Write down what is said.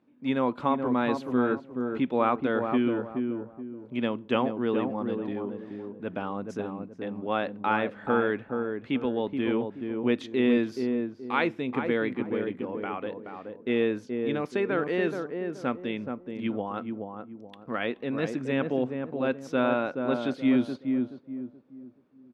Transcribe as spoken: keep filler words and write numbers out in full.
you know, a compromise, you know, compromise for, for people out there, people who, out there who, who, you know, don't you know, really want to really do, do the balance, the balance and, and, and what and I've heard, heard people, will, people do, will do, which is, is I think, a very good way to go about it, is, you know, say there is something you want, you want, right? In this example, let's uh, let's just use